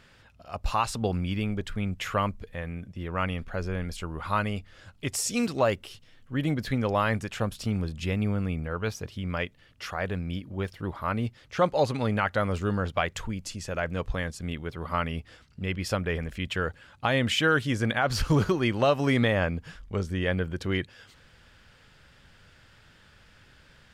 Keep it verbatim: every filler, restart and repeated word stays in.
a possible meeting between Trump and the Iranian president, Mister Rouhani. It seemed like, reading between the lines, that Trump's team was genuinely nervous that he might try to meet with Rouhani. Trump ultimately knocked down those rumors by tweets. He said, I have no plans to meet with Rouhani, maybe someday in the future. I am sure he's an absolutely lovely man, was the end of the tweet.